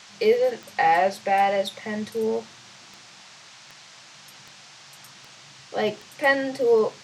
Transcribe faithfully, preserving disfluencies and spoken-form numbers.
isn't as bad as Pen Tool. Like, Pen Tool,